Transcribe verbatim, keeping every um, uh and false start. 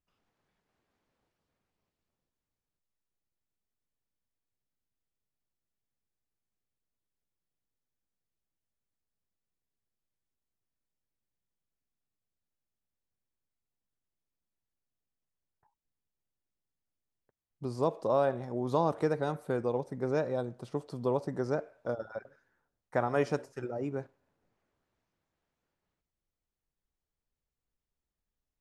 بالظبط اه يعني، وظهر كده كمان في ضربات الجزاء، يعني انت شفت في ضربات الجزاء آه، كان عمال يشتت اللعيبه.